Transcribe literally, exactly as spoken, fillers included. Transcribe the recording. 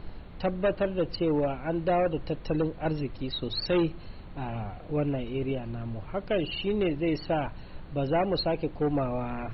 tabbatar da cewa an dawo da tattalin arziki sosai a wannan area namu. Hakan shine zai sa ba za mu sake komawa